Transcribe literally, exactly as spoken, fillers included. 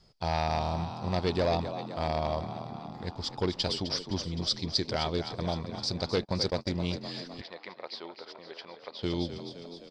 a ona věděla, a, jako kolik času už plus minus s kým si trávit. Já mám, jsem takový konzervativní, když s někým pracuju, tak s ním většinou pracuju